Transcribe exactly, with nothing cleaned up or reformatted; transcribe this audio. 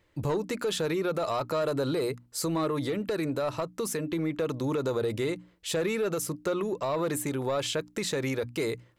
ಭೌತಿಕ ಶರೀರದ ಆಕಾರದಲ್ಲೇ ಸುಮಾರು ಎಂಟರಿಂದ ಹತ್ತು ಸೆಂಟಿಮೀಟರ್ ದೂರದವರೆಗೆ ಶರೀರದ ಸುತ್ತಲೂ ಆವರಿಸಿರುವ ಶಕ್ತಿ ಶರೀರಕ್ಕೆ